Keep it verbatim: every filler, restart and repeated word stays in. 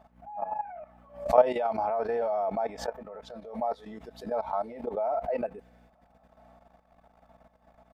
ꯍꯣꯏ ꯌꯥꯝ ꯍꯔꯥꯎꯖꯩ ꯃꯥꯒꯤ ꯁꯦꯜꯐ ꯏꯟꯇ꯭ꯔꯣꯗꯛꯁꯟꯗꯣ ꯃꯥꯁꯨ ꯌꯨꯇ꯭ꯌꯨꯕ ꯆꯦꯅꯦꯜ ꯍꯥꯡꯉꯤ ꯑꯗꯨꯒ ꯑꯩꯅꯗꯤ